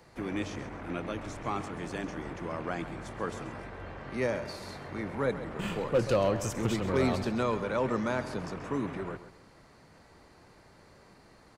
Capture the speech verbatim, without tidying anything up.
To initiate, and I'd like to sponsor his entry into our rankings personally. Yes, we've read your reports. The dog just pushed him around. You'll be pleased to know that Elder Maxons approved your request.